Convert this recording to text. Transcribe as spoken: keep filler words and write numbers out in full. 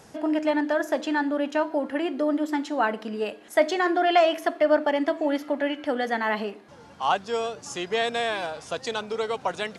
ऐकून घेतल्यानंतर सचिन अंदुरेच्या कोठडीत दोन दिवसांची वाढ केली आहे। सचिन अंदुरेला एक सप्टेंबर पर्यंत पोलीस कोठडीत ठेवलं जाणार आहे। आज सीबीआई ने सचिन अंदुरे को प्रेजेंट